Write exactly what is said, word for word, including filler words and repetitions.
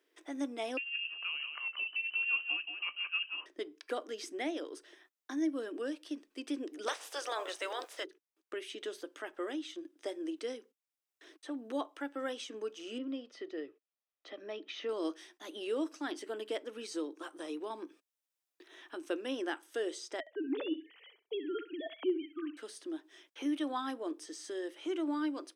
Then the nail... They'd got these nails and they weren't working. They didn't last as long as they wanted. But if she does the preparation, then they do. So what preparation would you need to do to make sure that your clients are going to get the result that they want? And for me, that first step for me is looking at who is my customer. Who do I want to serve? Who do I want to